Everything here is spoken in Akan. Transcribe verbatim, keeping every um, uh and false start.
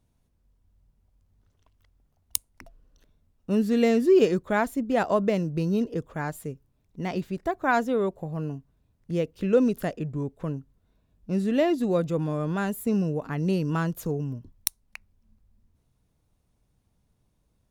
Nzulenzu yɛ ekuraase bi a ɔbɛn Benin ekuraase. Na efi Takoradi rekɔ hɔ no yɛ kilometer aduokron. Nzulenzu wɔ Dzomoro mansin mu wɔ Anee mantaw mu.